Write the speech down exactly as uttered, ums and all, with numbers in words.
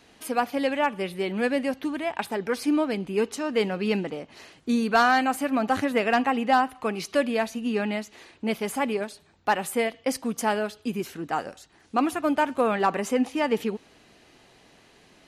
Se va a celebrar desde el nueve de octubre hasta el próximo veintiocho de noviembre y van a ser montajes de gran calidad con historias y guiones necesarios para ser escuchados y disfrutados. Vamos a contar con la presencia de figuras